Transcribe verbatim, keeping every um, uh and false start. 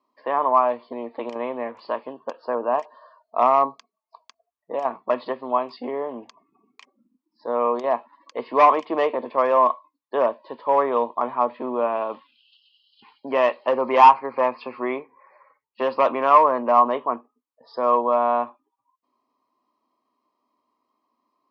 I don't know why I couldn't even think of the name there for a second, but sorry with that. Um, yeah, a bunch of different ones here, and so yeah. If you want me to make a tutorial, uh, tutorial on how to uh, get Adobe After Effects for free, just let me know and I'll make one. So, uh,